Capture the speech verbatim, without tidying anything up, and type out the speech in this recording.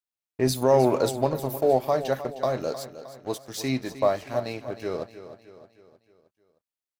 His role as one of the four hijacker pilots was preceded by Hani Hanjour.